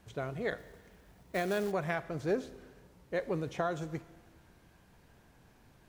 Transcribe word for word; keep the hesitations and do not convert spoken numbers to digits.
down here. And then what happens is, it, when the charges be